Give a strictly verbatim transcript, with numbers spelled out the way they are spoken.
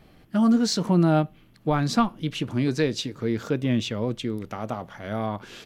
然后那个时候呢，晚上一批朋友在一起可以喝点小酒打打牌啊，